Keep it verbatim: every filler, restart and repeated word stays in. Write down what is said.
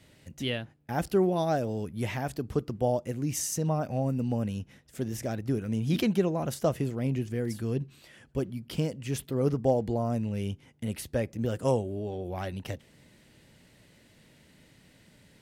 Yeah. After a while, you have to put the ball at least semi on the money for this guy to do it. I mean, he can get a lot of stuff. His range is very good, but you can't just throw the ball blindly and expect and be like, oh, whoa, why didn't he catch?